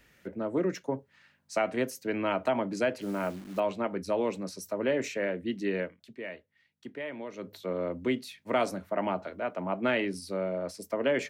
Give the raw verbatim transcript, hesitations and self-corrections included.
на выручку. Соответственно, там обязательно должна быть заложена составляющая в виде кей пи ай. кей пи ай может быть в разных форматах. Да? Там одна из составляющих